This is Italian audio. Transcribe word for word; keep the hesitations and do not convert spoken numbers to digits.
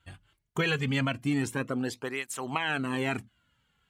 Quella di Mia Martina è stata un'esperienza umana e artistica